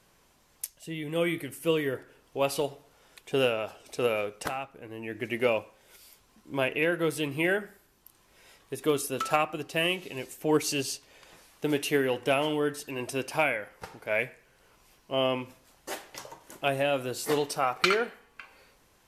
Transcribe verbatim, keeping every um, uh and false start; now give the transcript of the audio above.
So you know you can fill your Wessel to the to the top, and then you're good to go. My air goes in here. It goes to the top of the tank, and it forces the material downwards and into the tire. Okay. Um, I have this little top here.